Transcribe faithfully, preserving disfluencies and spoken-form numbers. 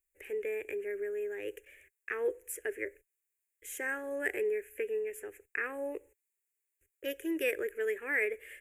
independent and you're really like out of your shell and you're figuring yourself out, it can get like really hard